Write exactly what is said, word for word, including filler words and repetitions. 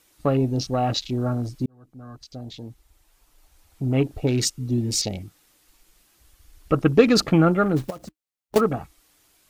play this last year on his deal with no extension. Make pace to do the same. But the biggest conundrum is what to do with quarterback.